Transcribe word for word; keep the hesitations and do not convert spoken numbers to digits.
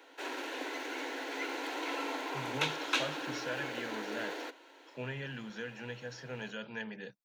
گفت خاک تو سر بیوزت، خونه یه لوزر جون کسی رو نجات نمیده.